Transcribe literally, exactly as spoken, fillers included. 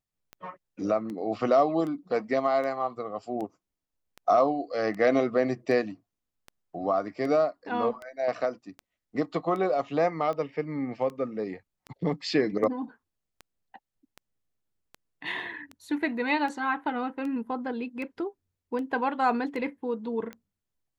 لم وفي الاول كانت جايه معايا ريهام عبد الغفور، او آه، جانا البيان التالي، وبعد كده اللي هو اه. انا يا خالتي. جبت كل الافلام ما عدا الفيلم المفضل ليا. مش اجرام. شوف الدماغ، عشان عارفة ان هو الفيلم المفضل ليك جبته، وانت برضه عمال تلف وتدور.